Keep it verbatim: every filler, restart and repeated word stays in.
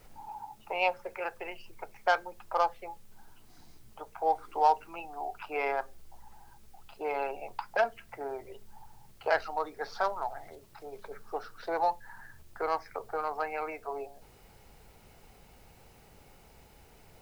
tem essa característica de estar muito próximo do povo do Alto Minho, o que é, o que é importante que, que haja uma ligação, não é? E que, que as pessoas percebam que eu não, que eu não venho ali do